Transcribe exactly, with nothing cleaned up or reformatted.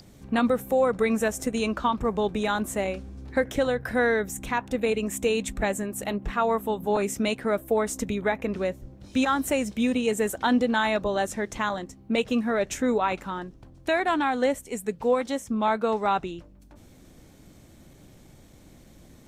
Number four brings us to the incomparable Beyoncé. Her killer curves, captivating stage presence, and powerful voice make her a force to be reckoned with. Beyoncé's beauty is as undeniable as her talent, making her a true icon. Third on our list is the gorgeous Margot Robbie.